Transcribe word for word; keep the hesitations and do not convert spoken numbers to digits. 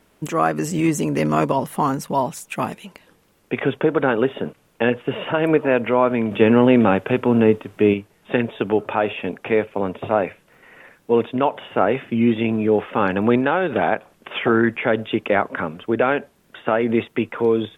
Drivers using their mobile phones whilst driving. Because people don't listen. And it's the same with our driving generally, mate. People need to be sensible, patient, careful and safe. Well, it's not safe using your phone. And we know that through tragic outcomes. We don't say this because